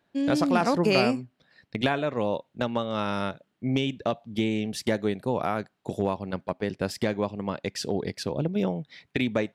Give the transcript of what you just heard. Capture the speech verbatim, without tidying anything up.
Nasa Hmm, classroom lang, okey. naglalaro ng mga made up games. Gagawin ko, ah, kukuha ako ng papel ta's gagawa ako ng mga X-O, X-O. Alam mo yung three by